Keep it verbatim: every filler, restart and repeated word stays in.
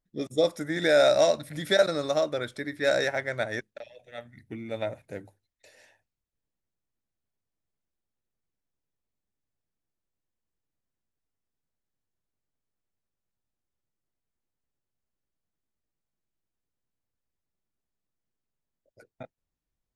بالظبط، دي اللي اه دي فعلا اللي هقدر اشتري فيها اي حاجه انا عايزها، اقدر اعمل كل اللي انا محتاجه.